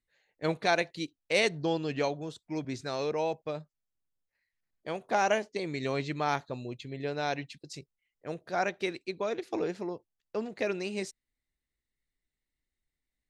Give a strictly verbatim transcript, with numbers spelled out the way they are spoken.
É um cara que é dono de alguns clubes na Europa. É um cara que tem milhões de marca, multimilionário, tipo assim. É um cara que ele, igual ele falou, ele falou, eu não quero nem receber